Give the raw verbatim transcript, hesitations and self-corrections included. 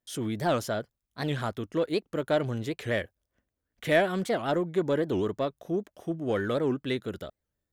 सुविधा आसात, आनी हातूंतलो एक प्रकार म्हणजे खेळ. खेळ आमचें आरोग्य बरें दवरपाक खूब खूब व्हडलो रोल प्ले करता.